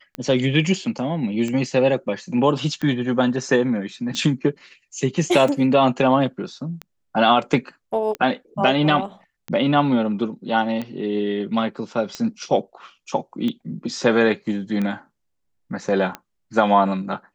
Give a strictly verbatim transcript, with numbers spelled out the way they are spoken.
Mesela yüzücüsün, tamam mı? Yüzmeyi severek başladın. Bu arada hiçbir yüzücü bence sevmiyor işini. Çünkü sekiz saat günde antrenman yapıyorsun. Hani artık O hani ben inan valla. ben inanmıyorum dur yani e, Michael Phelps'in çok çok iyi- severek yüzdüğüne mesela zamanında.